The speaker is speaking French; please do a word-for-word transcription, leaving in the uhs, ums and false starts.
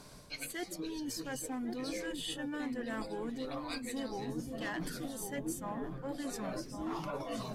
sept mille soixante-douze chemin de la Raude, zéro quatre, sept cents, Oraison